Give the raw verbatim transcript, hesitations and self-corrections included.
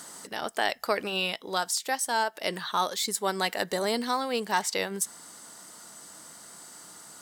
You know that Courtney loves to dress up, and ho- she's won like a billion Halloween costumes.